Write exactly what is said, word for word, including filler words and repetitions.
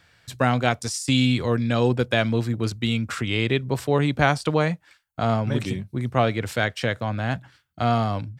Brown got to see or know that that movie was being created before he passed away. Um, Maybe. We can, we can probably get a fact check on that. Um,